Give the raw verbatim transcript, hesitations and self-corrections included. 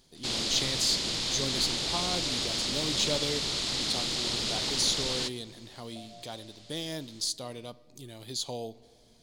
you know, Chance joined us in the pod. We got to know each other. We talked a little bit about his story and, and how he got into the band and started up, you know, his whole